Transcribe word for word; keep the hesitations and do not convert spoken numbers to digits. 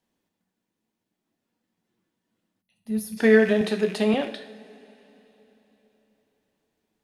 Disappeared into the tent.